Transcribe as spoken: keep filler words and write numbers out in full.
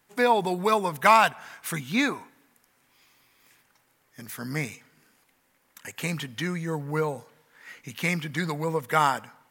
fulfill the will of God for you and for me. I came to do your will. He came to do the will of God.